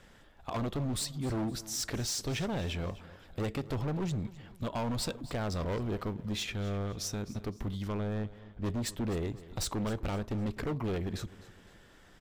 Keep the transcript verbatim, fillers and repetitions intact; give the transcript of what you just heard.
A ono to musí růst skrz to želé, že jo? A jak je tohle možný? No a ono se ukázalo, jako když se na to podívali v jedné studii a zkoumali právě ty mikroglie, které jsou